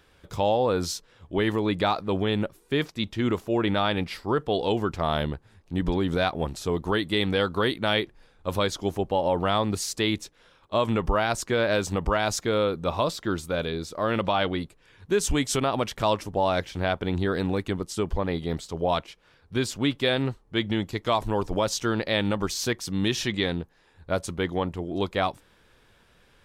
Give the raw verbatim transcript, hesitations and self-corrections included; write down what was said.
call as Waverly got the win fifty-two to forty-nine in triple overtime. Can you believe that one? So a great game there. Great night of high school football around the state of Nebraska, as Nebraska, the Huskers that is, are in a bye week this week, so not much college football action happening here in Lincoln, but still plenty of games to watch. This weekend, big noon kickoff, Northwestern and number six, Michigan. That's a big one to look out for.